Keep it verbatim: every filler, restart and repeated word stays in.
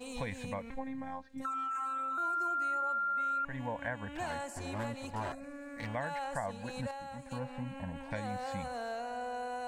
place about twenty miles east. Pretty well advertised and learned abroad. A large crowd witnessed the interesting and exciting scene.